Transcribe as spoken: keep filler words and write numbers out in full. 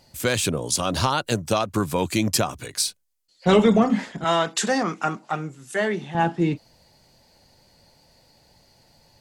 Professionals on hot and thought-provoking topics. Hello, everyone. Uh, today, I'm I'm I'm very happy